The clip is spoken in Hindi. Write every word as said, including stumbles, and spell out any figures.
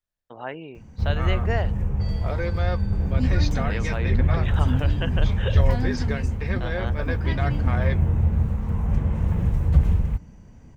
भाई सारे देख हाँ। गए? अरे मैं मैंने स्टार्ट अरे किया भाई देखना। यार चौबीस घंटे हाँ में हाँ मैंने बिना खाए